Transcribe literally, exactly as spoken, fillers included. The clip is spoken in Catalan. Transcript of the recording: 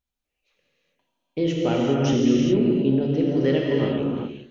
És part d'un senyoriu i no té poder econòmic.